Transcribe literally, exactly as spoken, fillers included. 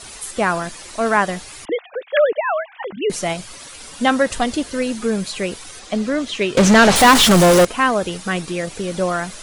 Scour, or rather, you say. Number twenty-three Broome Street. And Broome Street is not a fashionable locality, my dear Theodora.